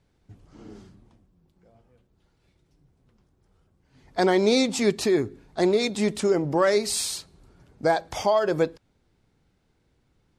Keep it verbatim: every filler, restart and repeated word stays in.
And I need you to, I need you to embrace that part of it